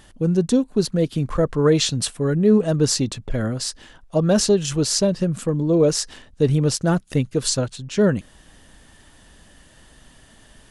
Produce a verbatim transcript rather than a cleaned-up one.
When the Duke was making preparations for a new embassy to Paris, a message was sent him from Louis that he must not think of such a journey.